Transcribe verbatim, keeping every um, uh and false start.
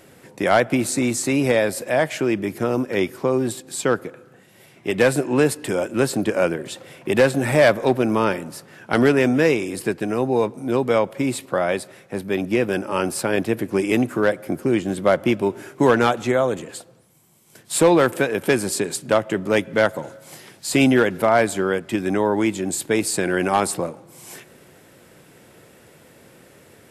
The I P C C has actually become a closed circuit. It doesn't listen to, listen to others. It doesn't have open minds. I'm really amazed that the Nobel, Nobel Peace Prize has been given on scientifically incorrect conclusions by people who are not geologists. Solar physicist Doctor Blake Beckel, senior advisor to the Norwegian Space Center in Oslo,